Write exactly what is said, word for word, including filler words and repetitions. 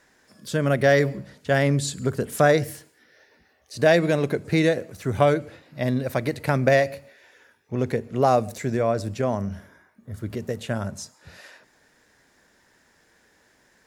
The sermon I gave, James, looked at faith. Today we're going to look at Peter through hope, and if I get to come back, we'll look at love through the eyes of John, if we get that chance.